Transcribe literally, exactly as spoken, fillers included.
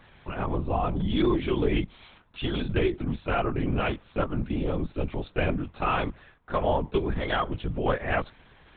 on Amazon, usually Tuesday through Saturday night, seven p m Central Standard Time. Come on through, hang out with your boy, ask